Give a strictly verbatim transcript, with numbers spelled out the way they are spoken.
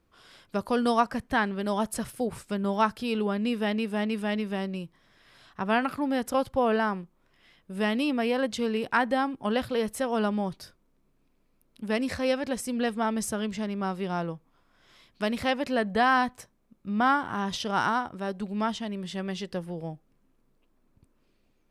והכל נורא קטן ונורא צפוף, ונורא כאילו אני ואני ואני ואני ואני. אבל אנחנו מייצרות פה עולם. ואני עם הילד שלי, אדם, הולך לייצר עולמות. ואני חייבת לשים לב מה המסרים שאני מעבירה לו. ואני חייבת לדעת מה ההשראה והדוגמה שאני משמשת עבורו.